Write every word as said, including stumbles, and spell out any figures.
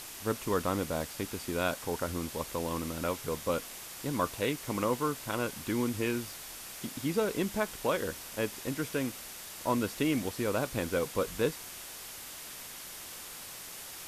rip to our Diamondbacks. Hate to see that. Cole Calhoun's left alone in that outfield. But, yeah, Marte coming over, kind of doing his... He, he's an impact player. It's interesting on this team. We'll see how that pans out. But this